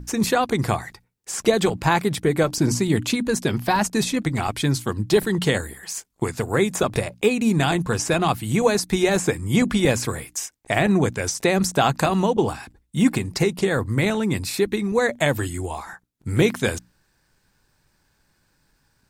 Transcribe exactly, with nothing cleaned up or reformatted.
and shopping cart. Schedule package pickups and see your cheapest and fastest shipping options from different carriers, with rates up to eighty-nine percent off U S P S and U P S rates. And with the Stamps dot com mobile app, you can take care of mailing and shipping wherever you are. Make the